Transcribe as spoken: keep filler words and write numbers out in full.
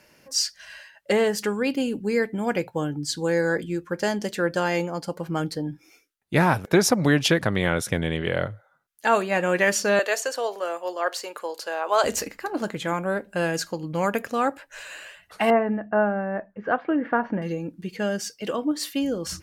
is the really weird Nordic ones where you pretend that you're dying on top of a mountain. Yeah, there's some weird shit coming out of Scandinavia. Oh yeah, no, there's uh, there's this whole uh, whole LARP scene called uh, well, it's kind of like a genre. Uh, it's called Nordic LARP, and uh, it's absolutely fascinating because it almost feels